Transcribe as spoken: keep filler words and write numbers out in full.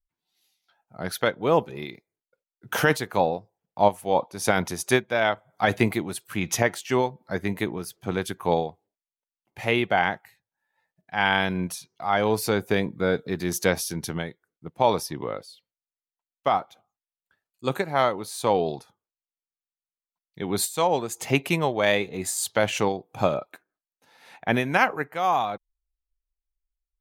I expect will be, critical of what DeSantis did there. I think it was pretextual. I think it was political payback. And I also think that it is destined to make the policy worse. But look at how it was sold. It was sold as taking away a special perk. And in that regard,